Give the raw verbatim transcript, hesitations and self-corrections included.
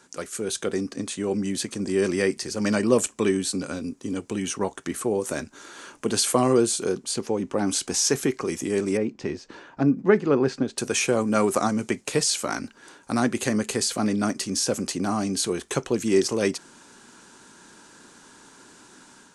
I first got in, into your music in the early eighties. I mean, I loved blues and, and you know, blues rock before then. But as far as uh, Savoy Brown specifically, the early eighties, and regular listeners to the show know that I'm a big Kiss fan, and I became a Kiss fan in nineteen seventy-nine, so a couple of years later.